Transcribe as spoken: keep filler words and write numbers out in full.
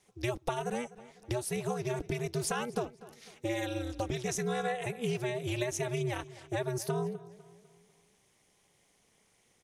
Dios Padre, Dios Hijo y Dios Espíritu Santo. El dos mil diecinueve en I V E, Iglesia Viña, Evanston,